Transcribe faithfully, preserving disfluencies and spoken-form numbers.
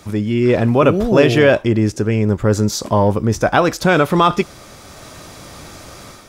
of the year, and what a Ooh. pleasure it is to be in the presence of Mister Alex Turner from Arctic.